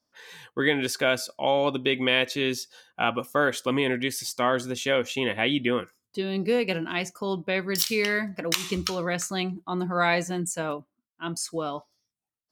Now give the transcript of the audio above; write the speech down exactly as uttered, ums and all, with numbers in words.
We're going to discuss all the big matches. Uh, but first, let me introduce the stars of the show. Sheena, how you doing? Doing good. Got an ice cold beverage here. Got a weekend full of wrestling on the horizon. So I'm swell.